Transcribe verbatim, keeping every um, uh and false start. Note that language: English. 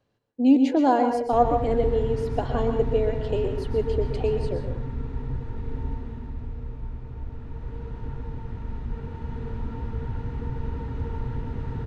Neutralize all the enemies behind the barricades with your taser.